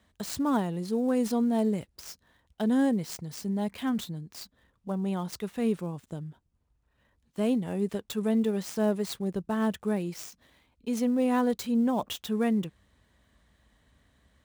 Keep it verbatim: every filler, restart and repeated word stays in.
A smile is always on their lips, an earnestness in their countenance when we ask a favour of them. They know that to render a service with a bad grace is in reality not to render